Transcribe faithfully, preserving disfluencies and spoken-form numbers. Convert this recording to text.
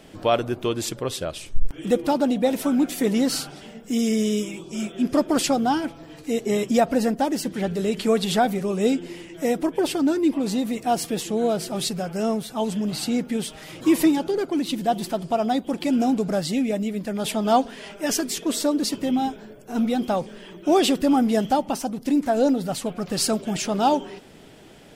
Para de todo esse processo. O deputado Anibele foi muito feliz e, e, em proporcionar e, e, e apresentar esse projeto de lei, que hoje já virou lei, é, proporcionando inclusive às pessoas, aos cidadãos, aos municípios, enfim, a toda a coletividade do Estado do Paraná e, por que não, do Brasil e a nível internacional, essa discussão desse tema ambiental. Hoje o tema ambiental, passado trinta anos da sua proteção constitucional,